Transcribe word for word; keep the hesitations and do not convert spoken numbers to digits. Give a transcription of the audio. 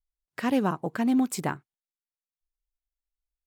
彼はお金持ちだ。